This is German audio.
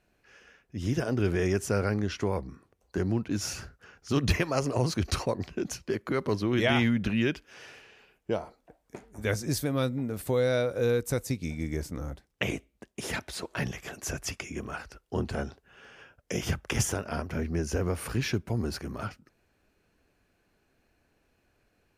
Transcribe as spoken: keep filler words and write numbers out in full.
Jeder andere wäre jetzt daran gestorben. Der Mund ist so dermaßen ausgetrocknet, der Körper so ja. dehydriert. Ja. Das ist, wenn man vorher äh, Tzatziki gegessen hat. Ey, ich habe so einen leckeren Tzatziki gemacht. Und dann, ich habe gestern Abend, habe ich mir selber frische Pommes gemacht.